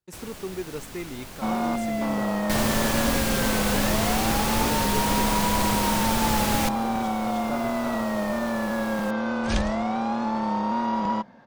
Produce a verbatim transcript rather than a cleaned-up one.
ಹೆಸರು ತುಂಬಿದ ರಸ್ತೆಯಲ್ಲಿ ಕಾಸಿನಿಂದ